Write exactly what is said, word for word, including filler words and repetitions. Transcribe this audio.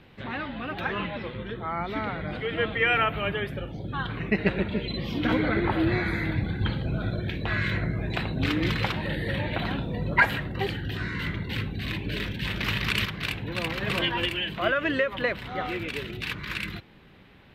प्यार आप आ जाओ इस तरफ। All of it left, left. Yeah.